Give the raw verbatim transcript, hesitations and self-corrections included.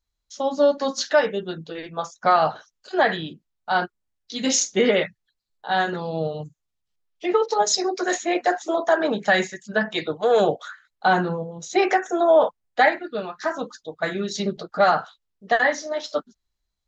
想像と近い部分といいますか、かなり、あ、好きでして、あの、仕事は仕事で生活のために大切だけども、あの、生活の大部分は家族とか友人とか、大事な人